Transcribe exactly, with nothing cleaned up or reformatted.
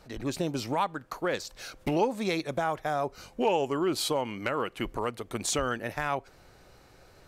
whose name is Robert Christ, bloviate about how, well, there is some merit to parental concern and how